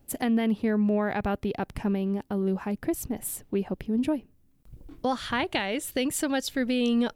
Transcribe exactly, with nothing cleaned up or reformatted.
and then hear more about the upcoming Aluhai Christmas. We hope you enjoy. Well, hi guys. Thanks so much for being